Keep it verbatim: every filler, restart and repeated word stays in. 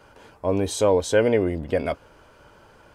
On this Solar seventy, we'll be getting up